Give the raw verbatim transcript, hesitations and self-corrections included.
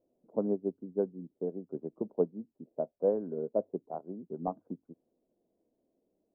Premiers épisodes d'une série que j'ai coproduite qui s'appelle Passer Paris de Marc Fitous.